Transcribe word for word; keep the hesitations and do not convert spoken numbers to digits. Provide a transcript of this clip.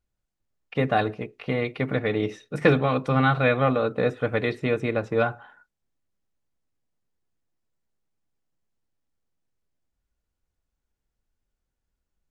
¿Qué tal? ¿Qué, qué, qué preferís? Es que supongo que tú zonas re rolo, debes preferir sí o sí la ciudad.